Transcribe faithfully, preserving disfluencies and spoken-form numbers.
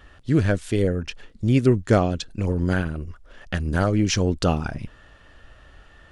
You have feared neither God nor man, and now you shall die.